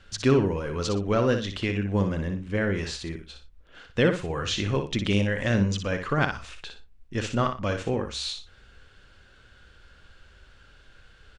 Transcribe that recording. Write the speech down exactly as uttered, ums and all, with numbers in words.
Gilroy was a well-educated woman and very astute. Therefore, she hoped to gain her ends by craft, if not by force.